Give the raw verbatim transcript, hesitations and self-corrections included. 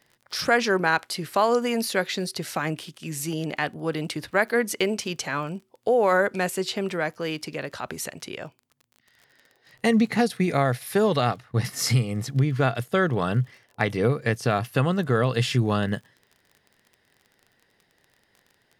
treasure map to follow the instructions to find Kiki's zine at Wooden Tooth Records in T-Town, or message him directly to get a copy sent to you. And because we are filled up with zines, we've got a third one. I do. It's uh, Film on the Girl, issue one.